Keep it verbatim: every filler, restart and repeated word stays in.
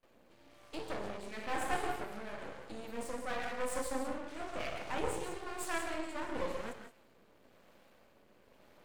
Então, gente, minha casa está reformando e vocês vão ver se eu sou uma biblioteca. Aí sim eu vou começar a organizar mesmo, né?